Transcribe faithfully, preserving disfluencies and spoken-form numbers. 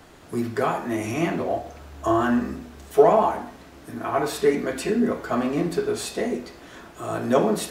We've gotten a handle on fraud and out-of-state material coming into the state. Uh, no one's